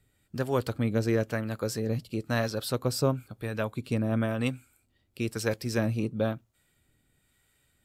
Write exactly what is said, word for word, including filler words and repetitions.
De voltak még az életemnek azért egy-két nehezebb szakasza, ha például ki kéne emelni. kétezer-tizenhétben